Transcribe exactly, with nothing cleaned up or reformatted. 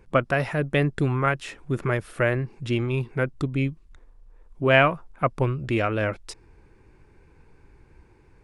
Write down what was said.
but I had been too much with my friend Jimmy not to be well upon the alert.